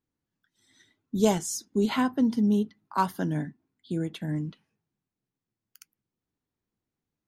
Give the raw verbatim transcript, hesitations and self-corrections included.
"Yes, we happen to meet oftener," he returned.